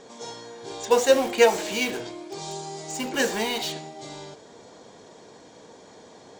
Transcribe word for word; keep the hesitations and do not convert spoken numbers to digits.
Se você não quer um filho, simplesmente